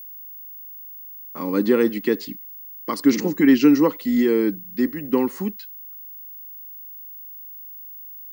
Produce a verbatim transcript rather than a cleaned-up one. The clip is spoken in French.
on va dire éducative. Parce que je trouve que les jeunes joueurs qui euh, débutent dans le foot,